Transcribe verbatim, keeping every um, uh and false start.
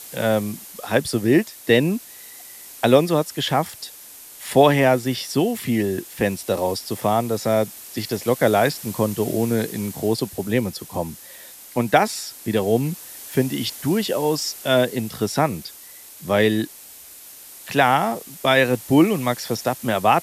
ähm, halb so wild, denn Alonso hat es geschafft, vorher sich so viel Fenster rauszufahren, dass er sich das locker leisten konnte, ohne in große Probleme zu kommen. Und das wiederum finde ich durchaus äh, interessant, weil klar, bei Red Bull und Max Verstappen erwarten